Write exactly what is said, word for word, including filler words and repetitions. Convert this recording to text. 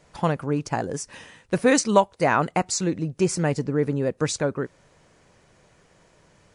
iconic retailers. The first lockdown absolutely decimated the revenue at Briscoe Group.